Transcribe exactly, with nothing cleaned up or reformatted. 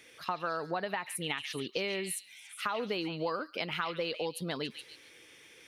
cover what a vaccine actually is, how they work, and how they ultimately